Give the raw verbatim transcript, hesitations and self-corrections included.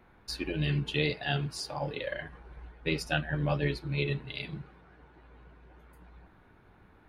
Pseudonym J. M. Sallier, based on her mother's maiden name.